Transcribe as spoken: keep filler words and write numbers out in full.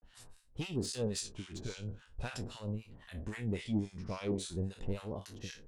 He was serviced to return, plant a colony, and bring the healing tribes within the pale of the church.